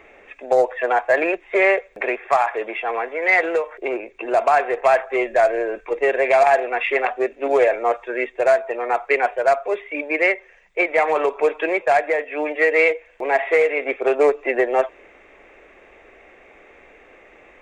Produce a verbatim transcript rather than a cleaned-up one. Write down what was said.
box natalizie griffate, diciamo, a Ginello, e la base parte dal poter regalare una cena per due al nostro ristorante non appena sarà possibile, e diamo l'opportunità di aggiungere una serie di prodotti del nostro